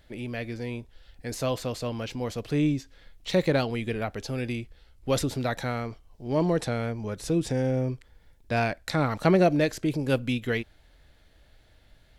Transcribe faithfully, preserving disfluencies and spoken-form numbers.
E-Magazine, and so, so, so much more. So please check it out when you get an opportunity. what suits him dot com. One more time, what suits him dot com. Coming up next, speaking of Be Great.